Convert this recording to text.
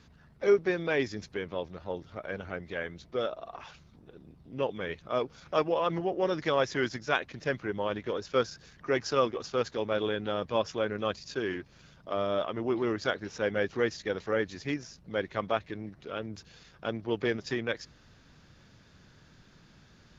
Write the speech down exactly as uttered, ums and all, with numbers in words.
It would be amazing to be involved in a whole in a home games, but uh, not me. Uh, I, I'm one of the guys who is exact contemporary of mine. He got his first. Greg Searle got his first gold medal in uh, Barcelona in ninety-two. Uh, I mean, we, we were exactly the same age, raced together for ages. He's made a comeback and and and will be in the team next.